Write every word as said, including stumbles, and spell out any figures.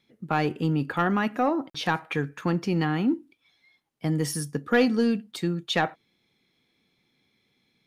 by Amy Carmichael, chapter twenty-nine. And this is the prelude to chapter